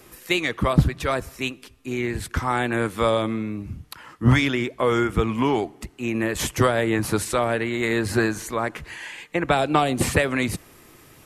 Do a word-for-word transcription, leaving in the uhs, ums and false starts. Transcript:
thing across which I think is kind of um, really overlooked in Australian society is, is like in about nineteen seventy